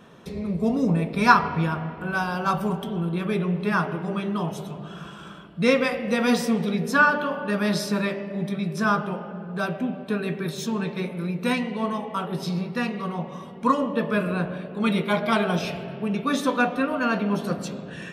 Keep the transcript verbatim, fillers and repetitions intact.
Un comune che abbia la, la fortuna di avere un teatro come il nostro deve, deve essere utilizzato, deve essere utilizzato da tutte le persone che ritengono, si ritengono pronte per, come dire, calcare la scena. Quindi questo cartellone è la dimostrazione.